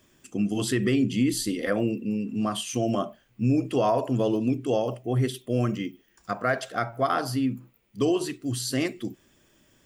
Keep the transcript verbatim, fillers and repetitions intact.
Como você bem disse, é um, um, uma soma muito alta, um valor muito alto, corresponde a, prática, a quase doze por cento